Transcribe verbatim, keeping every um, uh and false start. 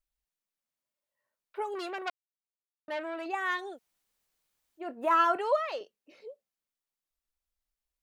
พรุ่งนี้มันวันนะรู้หรือยังหยุดยาวด้วย